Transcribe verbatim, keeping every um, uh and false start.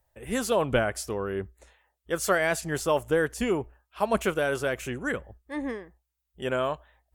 his own backstory, you have to start asking yourself there too, how much of that is actually real? Mm-hmm. You know?